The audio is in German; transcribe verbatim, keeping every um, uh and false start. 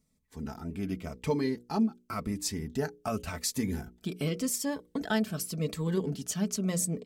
Von der Angelika Thumme am A B C der Alltagsdinge. Die älteste und einfachste Methode, um die Zeit zu messen,